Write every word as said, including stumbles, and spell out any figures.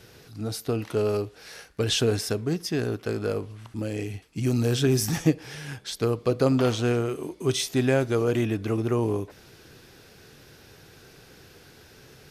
Настолько большое событие тогда в моей юной жизни, что потом даже учителя говорили друг другу: